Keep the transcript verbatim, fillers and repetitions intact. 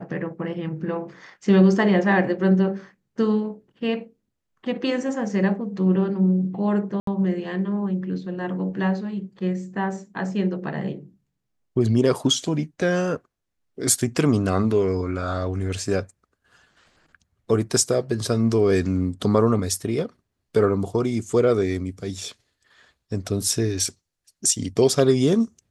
pero por ejemplo, sí me gustaría saber de pronto, tú, ¿qué, qué piensas hacer a futuro en un corto, mediano o incluso a largo plazo y qué estás haciendo para ello? Pues mira, justo ahorita estoy terminando la universidad. Ahorita estaba pensando en tomar una maestría, pero a lo mejor y fuera de mi país. Entonces, si todo sale bien,